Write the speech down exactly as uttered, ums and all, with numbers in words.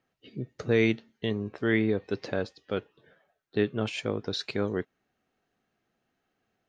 He played in three of the Tests but did not show the skill required.